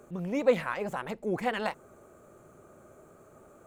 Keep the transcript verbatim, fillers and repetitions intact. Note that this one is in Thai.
มึงรีบไปหาเอกสารให้กูแค่นั้นแหละ